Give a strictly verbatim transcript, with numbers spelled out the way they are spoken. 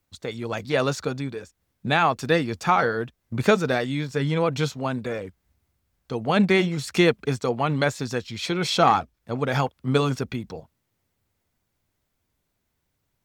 state. You're like, yeah, let's go do this. Now, today, you're tired. Because of that, you say, you know what, just one day. The one day you skip is the one message that you should have shot and would have helped millions of people.